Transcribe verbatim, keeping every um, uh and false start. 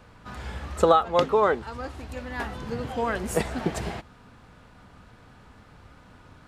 It's a lot more corn. I must be giving out little corns.